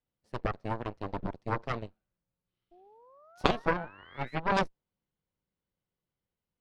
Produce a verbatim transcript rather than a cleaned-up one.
ese partido frente al Deportivo Cali. Sí, fue un, fue un